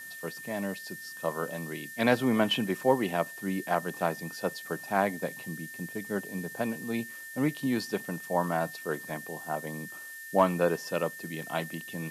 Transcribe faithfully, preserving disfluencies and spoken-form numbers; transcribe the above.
for scanners to discover and read. And as we mentioned before, we have three advertising sets per tag that can be configured independently, and we can use different formats, for example, having one that is set up to be an iBeacon